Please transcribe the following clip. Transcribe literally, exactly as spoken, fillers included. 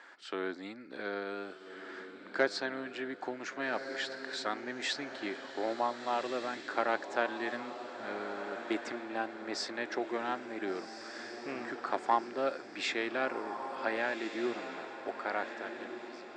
söylediğin. Ee, birkaç sene önce bir konuşma yapmıştık. Sen demiştin ki romanlarda ben karakterlerin e, betimlenmesine çok önem veriyorum. Çünkü kafamda bir şeyler hayal ediyorum ben o karakterlerin.